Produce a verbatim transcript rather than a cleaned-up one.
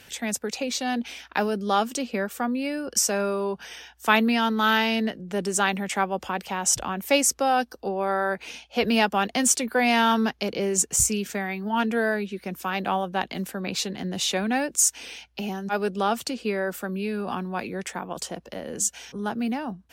transportation, I would love to hear from you. So find me online, the Design Her Travel podcast on Facebook, or hit me up on Instagram. It is Seafaring Wanderer. You can find all of that information in the show notes. And I would love to hear from you on what your travel tip is. Let me know.